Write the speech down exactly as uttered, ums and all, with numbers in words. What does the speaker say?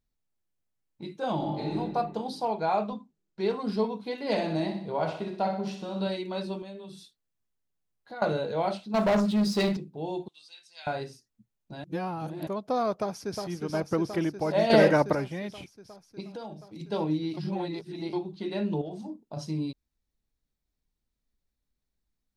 Então, ele não tá tão salgado pelo jogo que ele é, né? Eu acho que ele tá custando aí mais ou menos. Cara, eu acho que na base de cento e pouco, duzentos reais, né? Ah, então tá, tá acessível, né? Pelo que ele pode É, entregar pra gente. então, então, e João, ele, ele é um jogo que ele é novo, assim,